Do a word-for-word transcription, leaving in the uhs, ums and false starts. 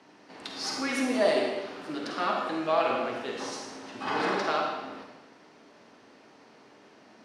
Squeezing the egg from the top and bottom like this. Two pulls on the top,